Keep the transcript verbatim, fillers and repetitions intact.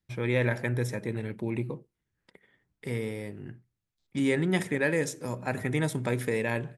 mayoría de la gente se atiende en el público. Eh, y en líneas generales, oh, Argentina es un país federal,